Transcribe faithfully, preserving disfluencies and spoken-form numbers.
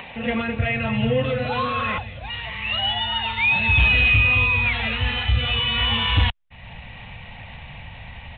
ముఖ్యమంత్రి అయిన మూడు నెలల్లోనే